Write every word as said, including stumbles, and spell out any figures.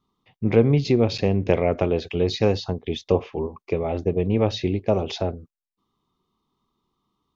Remigi va ser enterrat a l'església de Sant Cristòfol, que va esdevenir basílica del sant.